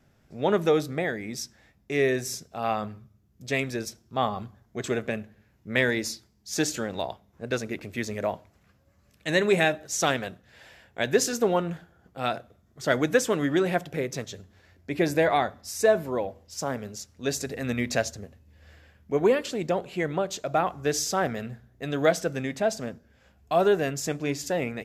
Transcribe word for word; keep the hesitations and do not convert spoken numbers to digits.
One of those Marys is um, James's mom, which would have been Mary's sister-in-law. That doesn't get confusing at all. And then we have Simon. All right, this is the one, uh, sorry, with this one we really have to pay attention because there are several Simons listed in the New Testament. But we actually don't hear much about this Simon in the rest of the New Testament other than simply saying that